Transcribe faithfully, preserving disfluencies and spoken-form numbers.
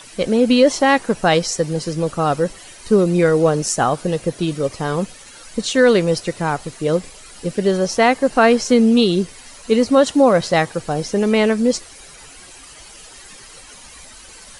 "It may be a sacrifice," said Missus Micawber, "to immure one's self in a cathedral town. But surely, Mister Copperfield, if it is a sacrifice in me, it is much more a sacrifice in a man of Mister